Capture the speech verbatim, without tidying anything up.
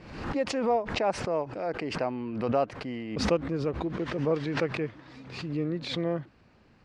Pieczywo, ciasto, jakieś tam dodatki. Ostatnie zakupy to bardziej takie higieniczne.